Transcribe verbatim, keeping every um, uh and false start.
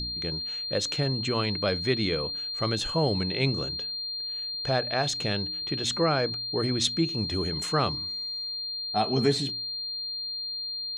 as Ken joined by video from his home in England. Pat asked Ken to describe where he was speaking to him from. Uh, well, this is